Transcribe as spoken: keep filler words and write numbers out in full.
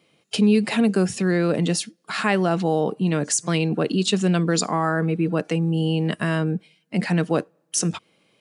Can you kind of go through and just high level, you know, explain what each of the numbers are, maybe what they mean, um, and kind of what some